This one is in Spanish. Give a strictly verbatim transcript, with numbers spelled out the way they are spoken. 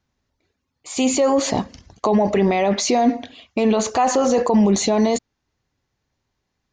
Sí se usa, como primera opción, en los casos de convulsiones